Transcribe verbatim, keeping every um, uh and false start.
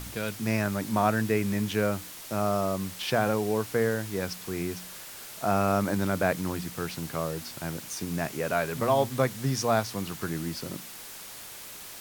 Good. Man, like modern day ninja, um, Shadow Warfare. Yes, please. Um, and then I back Noisy Person cards. I haven't seen that yet either. But all like these last ones are pretty recent.